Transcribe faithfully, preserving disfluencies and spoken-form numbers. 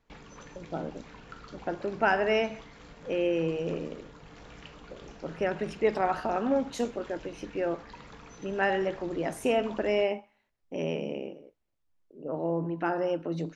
Un padre. Me faltó un padre eh, porque al principio trabajaba mucho, porque al principio mi madre le cubría siempre. eh, Luego mi padre, pues yo